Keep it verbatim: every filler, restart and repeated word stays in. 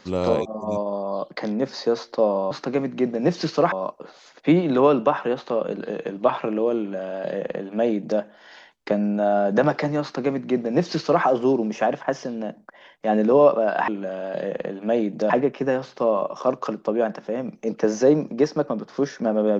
لا إيه دي؟ اسطى كان نفسي يا اسطى يا اسطى جامد جدا، نفسي الصراحه في اللي هو البحر يا اسطى، ال- البحر اللي هو ال- الميت ده، كان ده مكان يا اسطى جامد جدا، نفسي الصراحه ازوره، مش عارف، حاسس ان يعني اللي هو ال- الميت ده حاجه كده يا اسطى خارقه للطبيعه، انت فاهم؟ انت ازاي جسمك ما بتفوش ما ما